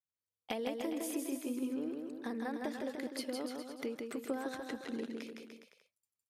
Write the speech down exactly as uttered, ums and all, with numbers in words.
Elle est ainsi devenue un interlocuteur des pouvoirs publics.